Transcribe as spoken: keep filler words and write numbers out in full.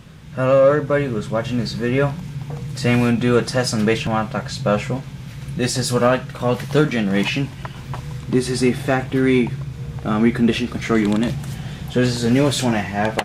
Hello everybody who's watching this video. Today I'm going to do a test on Bastion Laptop Special. This is what I like to call the third generation. This is a factory um, reconditioned control unit. So this is the newest one I have.